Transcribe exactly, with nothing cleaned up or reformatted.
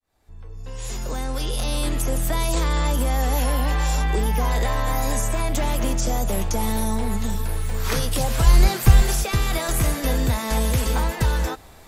When we aim to fly higher, we got lost and dragged each other down. We kept running from the shadows in the night.